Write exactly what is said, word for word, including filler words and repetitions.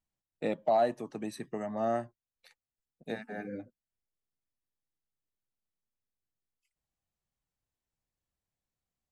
É, Python também sei programar. É,